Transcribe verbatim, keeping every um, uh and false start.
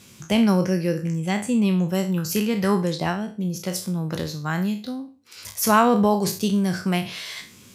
Те много други организации, неимоверни усилия да убеждават Министерство на образованието. Слава Богу, стигнахме